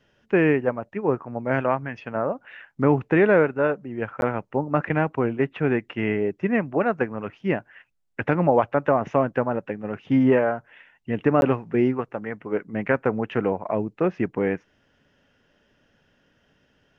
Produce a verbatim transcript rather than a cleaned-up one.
Bastante llamativo, como me lo has mencionado. Me gustaría, la verdad, vi- viajar a Japón, más que nada por el hecho de que tienen buena tecnología. Están como bastante avanzados en tema de la tecnología y el tema de los vehículos también, porque me encantan mucho los autos y pues